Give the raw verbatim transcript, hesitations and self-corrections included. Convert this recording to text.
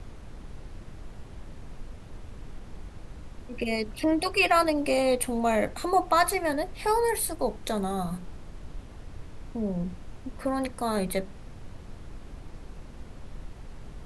이게 중독이라는 게 정말 한번 빠지면은 헤어날 수가 없잖아. 어. 그러니까 이제